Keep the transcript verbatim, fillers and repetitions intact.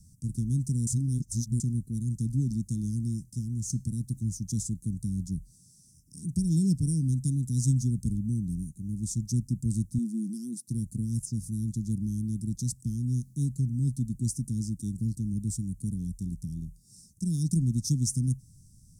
perché mentre insomma sono quarantadue gli italiani che hanno superato con successo il contagio, in parallelo però aumentano i casi in giro per il mondo, no? Con nuovi soggetti positivi in Austria, Croazia, Francia, Germania, Grecia, Spagna, e con molti di questi casi che in qualche modo sono correlati all'Italia. Tra l'altro mi dicevi stamattina